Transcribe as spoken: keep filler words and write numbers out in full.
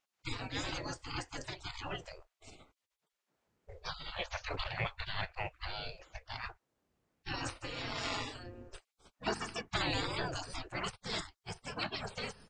Y a mí me gusta este fecha de último. No, esta temporada para comprar esta cara. Este... No sé si está leyéndose, pero este... Este Williams es...